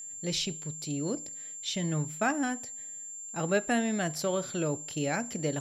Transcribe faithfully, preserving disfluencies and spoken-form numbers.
לשיפוטיות שנובעת הרבה פעמים מהצורך להוקיע כדי